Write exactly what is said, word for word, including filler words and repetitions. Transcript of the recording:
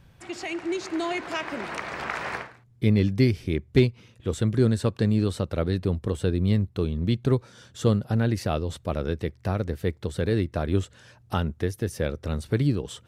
En el D G P, los embriones obtenidos a través de un procedimiento in vitro son analizados para detectar defectos hereditarios antes de ser transferidos.